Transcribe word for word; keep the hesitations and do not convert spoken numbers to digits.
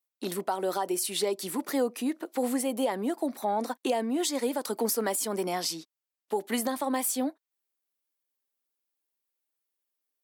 Il vous parlera des sujets qui vous préoccupent pour vous aider à mieux comprendre et à mieux gérer votre consommation d'énergie. Pour plus d'informations,